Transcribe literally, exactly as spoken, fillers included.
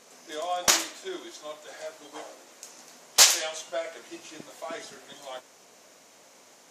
The idea too is not to have the whip bounce back and hit you in the face or anything like that.